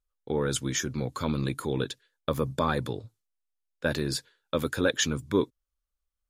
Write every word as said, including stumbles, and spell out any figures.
or as we should more commonly call it, of a Bible, that is, of a collection of books